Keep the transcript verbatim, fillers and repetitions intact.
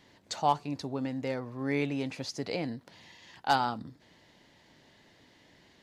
talking to women they're really interested in. Um,